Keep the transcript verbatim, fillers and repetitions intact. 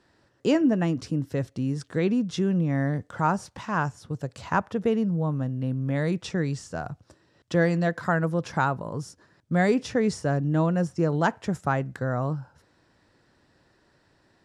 In the nineteen fifties, Grady Junior crossed paths with a captivating woman named Mary Teresa during their carnival travels. Mary Teresa, known as the Electrified Girl,